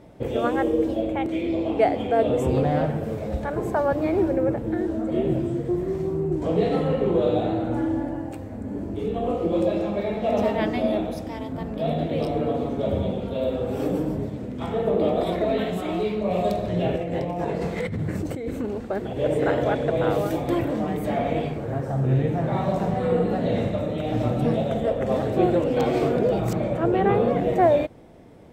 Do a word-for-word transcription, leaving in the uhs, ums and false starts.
banget kayak nggak bagus ini karena salonnya ini bener-bener caranya ngapus karatan gitu deh. Di muka terserah kuat ketawa kameranya kayak